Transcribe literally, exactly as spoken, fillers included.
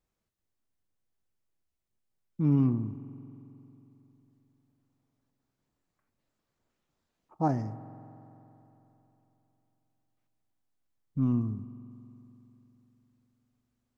うん。はい。うん。